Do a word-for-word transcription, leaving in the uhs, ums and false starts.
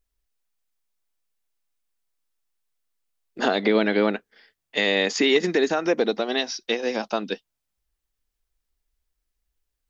Ah, qué bueno, qué bueno. Eh, sí, es interesante, pero también es, es desgastante.